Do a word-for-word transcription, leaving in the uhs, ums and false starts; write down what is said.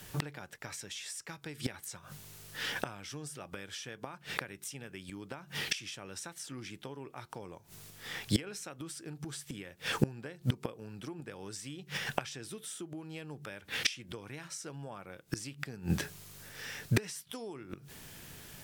A plecat ca să-și scape viața. A ajuns la Beersheba, care ține de Iuda, și și-a lăsat slujitorul acolo. El s-a dus în pustie, unde, după un drum de o zi, a șezut sub un ienuper și dorea să moară, zicând: Destul!